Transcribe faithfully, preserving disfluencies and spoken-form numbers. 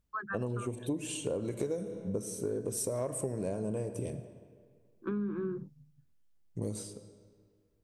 انا ما شفتوش قبل كده، بس بس عارفه من الاعلانات يعني. امم. بس